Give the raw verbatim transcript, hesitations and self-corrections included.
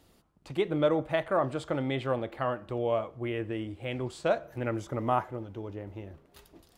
To get the middle packer, I'm just going to measure on the current door where the handles sit, and then I'm just going to mark it on the door jamb here.